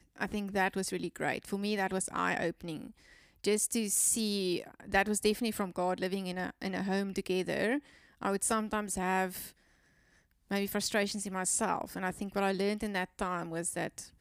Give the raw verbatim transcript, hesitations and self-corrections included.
I think that was really great. For me, that was eye-opening. Just to see, that was definitely from God, living in a in a home together. I would sometimes have maybe frustrations in myself. And I think what I learned in that time was that